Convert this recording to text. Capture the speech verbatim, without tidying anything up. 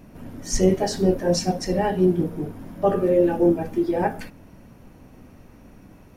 Xehetasunetan sartzera agindut du, hor bere lagun Martija hark...